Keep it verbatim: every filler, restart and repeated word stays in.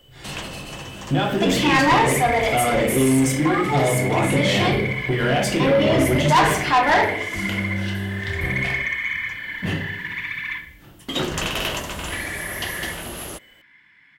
Now for the camera so that it's uh, in the spirit of Rocket Man, we are asking and everyone, which is the dust cover.